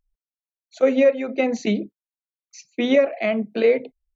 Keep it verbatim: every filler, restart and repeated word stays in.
So here you can see sphere and plate.